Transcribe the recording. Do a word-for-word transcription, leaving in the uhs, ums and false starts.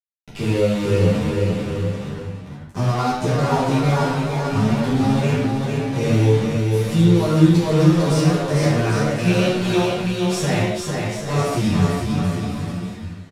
fino all'ultimo giorno si atterra anche il mio sei, sei, sei, alla fine.